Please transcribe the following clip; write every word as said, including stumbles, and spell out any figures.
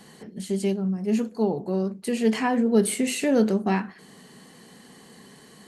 是这个吗？就是狗狗，就是它如果去世了的话。